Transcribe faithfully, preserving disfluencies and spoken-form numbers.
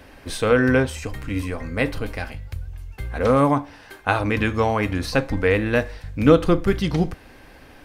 sol sur plusieurs mètres carrés. Alors, armé de gants et de sa poubelle, notre petit groupe